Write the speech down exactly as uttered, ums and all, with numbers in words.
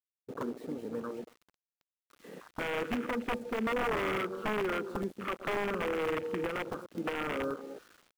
collection, j'ai mélangé. Euh, Bill Francescano, euh, très, euh, très illustrateur, euh, qui vient là parce qu'il a, euh,